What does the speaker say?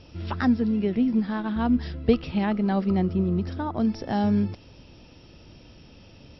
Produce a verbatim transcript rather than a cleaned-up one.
wahnsinnige Riesenhaare haben. Big Hair, genau wie Nandini Mitra. Und ähm,